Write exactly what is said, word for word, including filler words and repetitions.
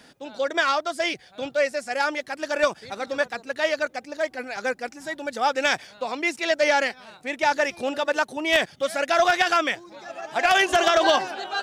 तुम कोर्ट में आओ तो सही, तुम तो ऐसे सरेआम ये कत्ल कर रहे हो। अगर तुम्हें कत्ल का ही अगर कत्ल का ही अगर कत्ल से ही तुम्हें जवाब देना है तो हम भी इसके लिए तैयार हैं। फिर क्या, अगर खून का बदला खून ही है तो सरकारों का क्या काम है? हटाओ इन सरकारों को।